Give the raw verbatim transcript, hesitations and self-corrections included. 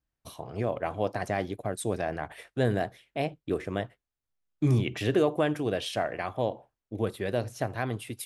朋友，然后大家一块儿坐在那儿，问问，哎，有什么你值得关注的事儿？然后我觉得向他们去